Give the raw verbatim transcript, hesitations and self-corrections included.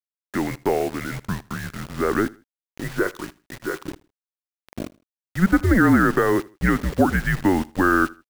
go install and improve for users, is that right? Exactly, exactly. Cool. You said something earlier about, you know, it's important to do both, where